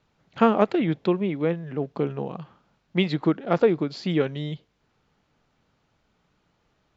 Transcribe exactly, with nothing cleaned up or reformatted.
!huh! I thought you told me you went local no ah means you could I thought you could see your knee